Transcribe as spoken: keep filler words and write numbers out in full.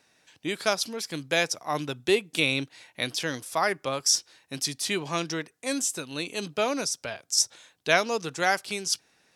New customers can bet on the big game and turn five bucks into two hundred instantly in bonus bets. Download the DraftKings